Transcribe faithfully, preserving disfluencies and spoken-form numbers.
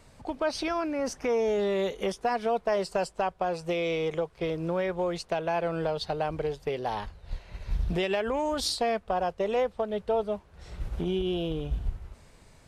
La preocupación es que está rota estas tapas de lo que nuevo instalaron los alambres de la, de la luz eh, para teléfono y todo. Y